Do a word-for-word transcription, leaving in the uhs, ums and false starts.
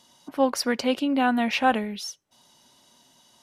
Folks were taking down their shutters.